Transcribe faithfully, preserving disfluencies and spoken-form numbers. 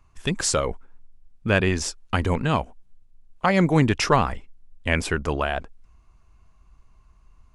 think so. That is, I don't know. I am going to try, answered the lad.